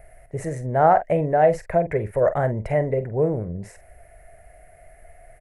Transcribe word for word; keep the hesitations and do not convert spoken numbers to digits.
This is not a nice country for untended wounds.